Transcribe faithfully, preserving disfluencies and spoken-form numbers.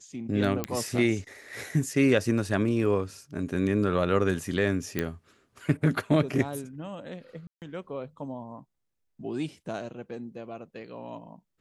sintiendo No, que sí, cosas. sí, haciéndose amigos, entendiendo el valor del silencio. Como que es- Total, ¿no? Es, es muy loco, es como budista de repente, aparte, como